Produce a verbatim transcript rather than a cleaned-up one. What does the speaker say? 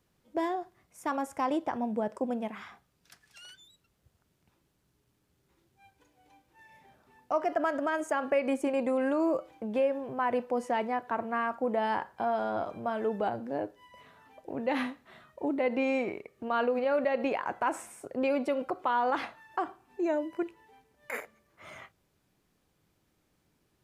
Bal sama sekali tak membuatku menyerah. Oke teman-teman, sampai di sini dulu game mariposanya karena aku udah uh, malu banget. Udah udah di malunya udah di atas, di ujung kepala. Ah, ya ampun.